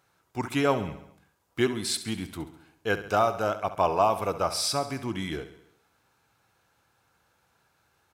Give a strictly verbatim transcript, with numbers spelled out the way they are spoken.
Porque a um, pelo Espírito, é dada a palavra da sabedoria,